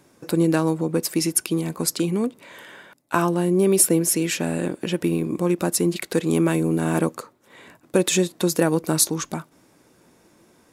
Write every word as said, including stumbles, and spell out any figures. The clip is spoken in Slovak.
To nedalo vôbec fyzicky nejako stihnúť. Ale nemyslím si, že, že by boli pacienti, ktorí nemajú nárok, pretože je to zdravotná služba.